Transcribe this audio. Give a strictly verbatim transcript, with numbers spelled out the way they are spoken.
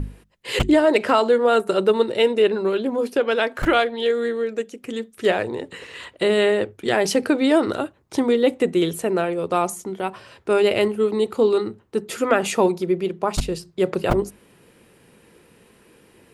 Yani kaldırmazdı. Adamın en derin rolü muhtemelen Cry Me a River'daki klip yani. Ee, yani şaka bir yana Timberlake de değil senaryoda aslında. Böyle Andrew Niccol'un The Truman Show gibi bir baş yapıt.